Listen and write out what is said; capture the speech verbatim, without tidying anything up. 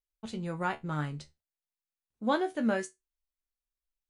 in your right mind. One of the most